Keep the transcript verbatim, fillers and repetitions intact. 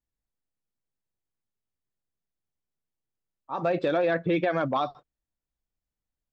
हाँ भाई चलो यार, ठीक है, मैं बात